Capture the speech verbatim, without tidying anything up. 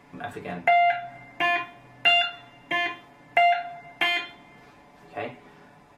F again. Okay,